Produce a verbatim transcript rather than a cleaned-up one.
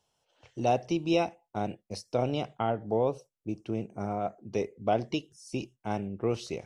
Latvia and Estonia are both between uh, the Baltic Sea and Russia.